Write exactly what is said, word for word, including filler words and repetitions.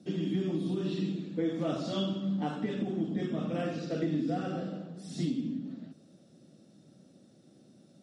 Vivemos hoje com a inflação até pouco tempo atrás estabilizada? Sim.